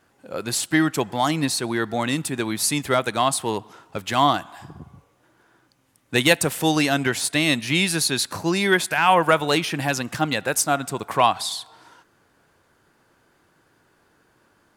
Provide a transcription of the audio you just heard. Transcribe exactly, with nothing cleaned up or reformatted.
uh, the spiritual blindness that we are born into that we've seen throughout the Gospel of John. They yet to fully understand. Jesus' clearest hour of revelation hasn't come yet. That's not until the cross.